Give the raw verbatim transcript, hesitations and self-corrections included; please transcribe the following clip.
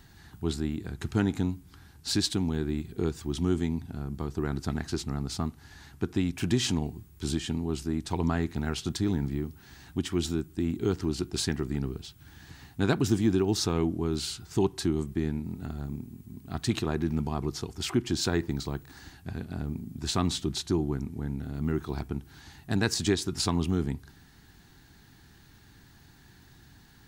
was the uh, Copernican system, where the Earth was moving uh, both around its own axis and around the Sun. But the traditional position was the Ptolemaic and Aristotelian view, which was that the Earth was at the centre of the universe. Now that was the view that also was thought to have been um, articulated in the Bible itself. The scriptures say things like uh, um, the sun stood still when, when a miracle happened, and that suggests that the sun was moving.